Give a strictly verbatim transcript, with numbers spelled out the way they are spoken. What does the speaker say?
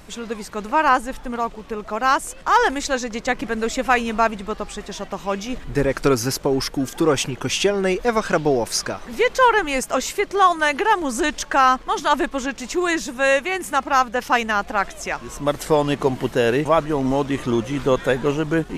Środowisko dwa razy w tym roku, tylko raz, ale myślę, że dzieciaki będą się fajnie bawić, bo to przecież o to chodzi. Dyrektor Zespołu Szkół w Turośni Kościelnej Ewa Hrabołowska. Wieczorem jest oświetlone, gra muzyczka, można wypożyczyć łyżwy, więc naprawdę fajna atrakcja. Smartfony, komputery wabią młodych ludzi do tego, żeby